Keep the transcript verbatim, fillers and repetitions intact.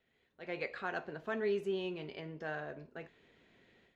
like I get caught up in the fundraising and in the like